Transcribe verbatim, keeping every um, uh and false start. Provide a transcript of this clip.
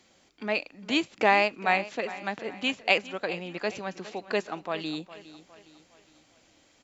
My this guy, my first, my first, this ex broke up with me because he wants to focus on poly.